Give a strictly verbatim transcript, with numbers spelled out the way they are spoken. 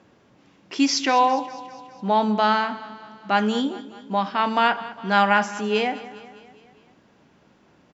Kishore Mahbubani, Mohammad Nurrasyid